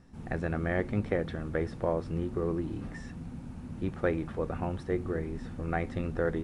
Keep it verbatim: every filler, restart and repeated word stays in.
as an American catcher in baseball's Negro Leagues. He played for the Homestead Grays from nineteen thirty